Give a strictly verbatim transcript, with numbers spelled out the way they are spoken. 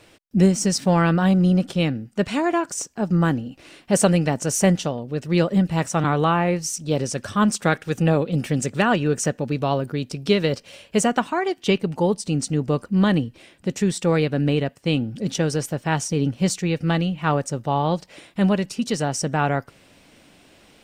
This is Forum. I'm Mina Kim. The paradox of money as something that's essential with real impacts on our lives, yet is a construct with no intrinsic value except what we've all agreed to give it, is at the heart of Jacob Goldstein's new book, Money, the true story of a made-up thing. It shows us the fascinating history of money, how it's evolved, and what it teaches us about our